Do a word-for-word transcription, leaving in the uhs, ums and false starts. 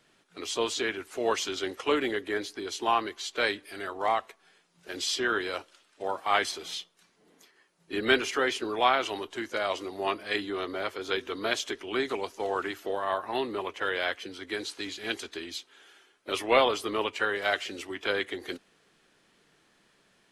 and associated forces, including against the Islamic State in Iraq and Syria, or ISIS. The administration relies on the two thousand one A U M F as a domestic legal authority for our own military actions against these entities, as well as the military actions we take and continue